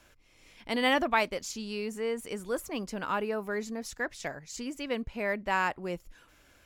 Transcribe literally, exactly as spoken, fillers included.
And another bite that she uses is listening to an audio version of scripture. She's even paired that with